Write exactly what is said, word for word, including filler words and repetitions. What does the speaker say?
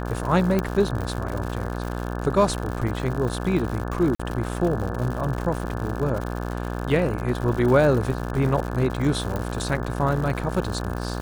If I make business my object, the gospel preaching will speedily prove to be formal and unprofitable work. Yea, it will be well if it be not made use of to sanctify my covetousness.